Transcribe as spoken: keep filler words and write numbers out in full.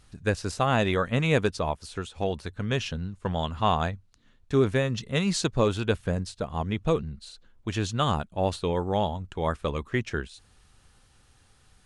the society or any of its officers holds a commission from on high to avenge any supposed offense to omnipotence, which is not also a wrong to our fellow creatures.